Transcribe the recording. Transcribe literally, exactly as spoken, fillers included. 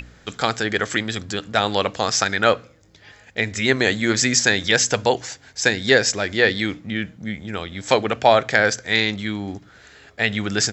of content. You get a free music download upon signing up. And D M me at U F Z saying yes to both. Saying yes, like, yeah, you, you, you, you know, you fuck with a podcast and you, and you would listen